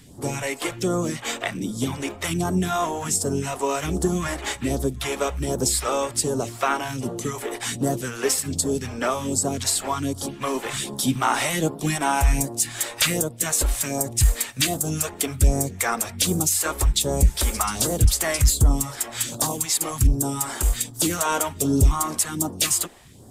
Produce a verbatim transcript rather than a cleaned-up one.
Gotta get through it, and the only thing I know is to love what I'm doing. Never give up, never slow, till I finally prove it. Never listen to the no's, I just wanna keep moving. Keep my head up when I act, head up, that's a fact. Never looking back, I'ma keep myself on track. Keep my head up, staying strong, always moving on. Feel I don't belong, tell my thoughts to